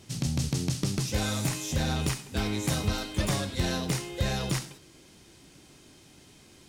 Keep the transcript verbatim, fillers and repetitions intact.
Shout, shout, knock yourself out.